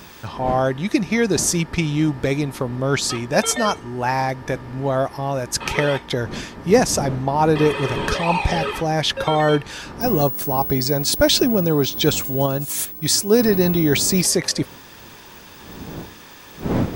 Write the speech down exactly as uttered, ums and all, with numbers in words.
hard. You can hear the C P U begging for mercy. That's not lag, that where oh that's character. Yes, I modded it with a compact flash card. I love floppies, and especially when there was just one, you slid it into your C sixty-four